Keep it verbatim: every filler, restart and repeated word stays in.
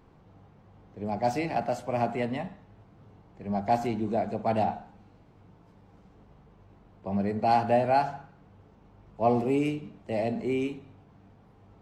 Terima kasih atas perhatiannya. Terima kasih juga kepada pemerintah daerah, Polri, T N I,